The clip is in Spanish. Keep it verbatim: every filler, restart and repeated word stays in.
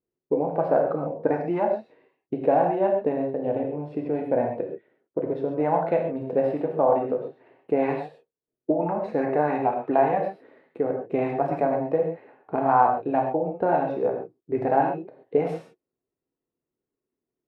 Podemos pasar como tres días y cada día te enseñaré un sitio diferente, porque son, digamos que, mis tres sitios favoritos, que es uno cerca de las playas, que, que es básicamente a la punta de la ciudad. Literal, es